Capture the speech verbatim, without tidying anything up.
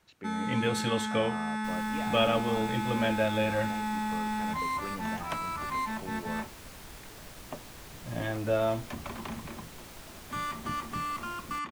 experience in the oscilloscope, uh, but, yeah, but I will uh, implement that later. Thank you for kind of like bringing that into the fore. And uh,